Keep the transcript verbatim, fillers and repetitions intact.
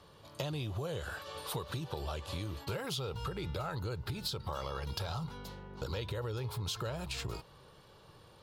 Anywhere for people like you. There's a pretty darn good pizza parlor in town. They make everything from scratch with